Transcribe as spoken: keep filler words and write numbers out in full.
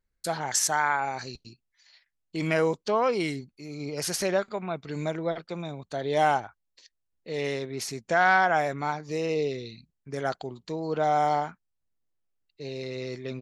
cosas asadas y, y me gustó y, y ese sería como el primer lugar que me gustaría eh, visitar, además de, de la cultura, eh, el